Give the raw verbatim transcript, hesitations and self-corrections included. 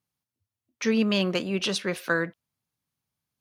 dreaming that you just referred